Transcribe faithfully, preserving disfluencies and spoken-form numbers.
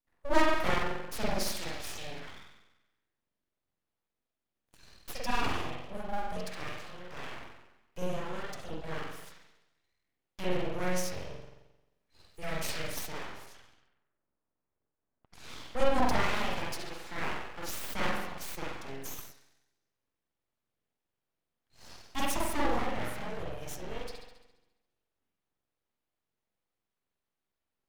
Welcome to Mysteries Here. Today we will be talking about Beyond Enough and embracing your true self. We will dive into the fight of self-acceptance. It's a fun wonderful feeling, isn't it?